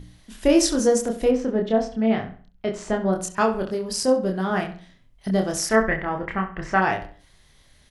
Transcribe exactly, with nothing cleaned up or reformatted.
face was as the face of a just man. Its semblance outwardly was so benign, and of a serpent all the trunk beside.